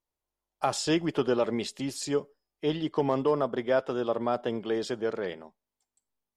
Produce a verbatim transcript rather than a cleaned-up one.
A seguito dell'armistizio egli comandò una brigata dell'armata inglese del Reno.